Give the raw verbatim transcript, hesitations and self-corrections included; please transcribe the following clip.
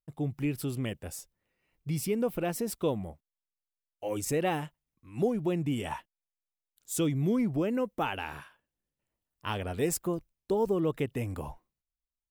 cumplir sus metas, diciendo frases como: hoy será muy buen día. Soy muy bueno para. Agradezco todo lo que tengo.